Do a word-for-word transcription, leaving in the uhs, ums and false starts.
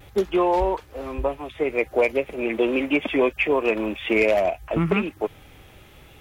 Yo, bueno, no sé, recuerdas, en el dos mil dieciocho renuncié a, al uh-huh. P R I,